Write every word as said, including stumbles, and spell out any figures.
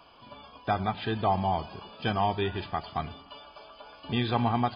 در نقش داماد جناب حشمت خان. میرزا محمد